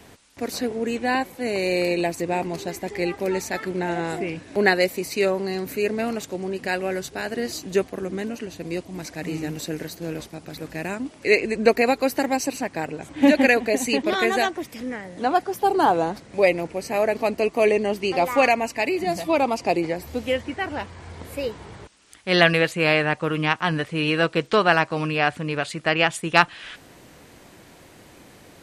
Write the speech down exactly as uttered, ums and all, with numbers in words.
Por seguridad eh, las llevamos hasta que el cole saque una, sí. una decisión en firme o nos comunica algo a los padres. Yo por lo menos los envío con mascarilla, mm. no sé el resto de los papás lo que harán. Eh, lo que va a costar va a ser sacarla. Yo creo que sí. Porque no, no ya... va a costar nada. ¿No va a costar nada? Bueno, pues ahora en cuanto el cole nos diga Hola. fuera mascarillas, fuera mascarillas. ¿Tú quieres quitarla? Sí. En la Universidad de A Coruña han decidido que toda la comunidad universitaria siga